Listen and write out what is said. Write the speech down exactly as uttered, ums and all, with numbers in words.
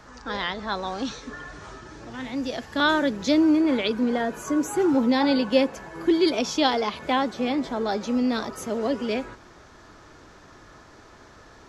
هاي على الهالوين. طبعا عندي افكار تجنن لعيد ميلاد سمسم، وهنا لقيت كل الاشياء اللي احتاجها، ان شاء الله اجي منها اتسوق له.